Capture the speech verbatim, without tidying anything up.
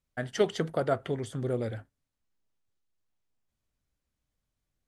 Yani çok çabuk adapte olursun buralara.